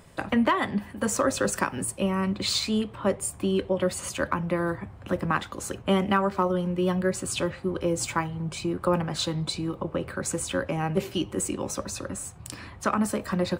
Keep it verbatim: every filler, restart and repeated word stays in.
And then the sorceress comes and she puts the older sister under like a magical sleep. And now we're following the younger sister who is trying to go on a mission to awake her sister and defeat this evil sorceress. So honestly, it kind of took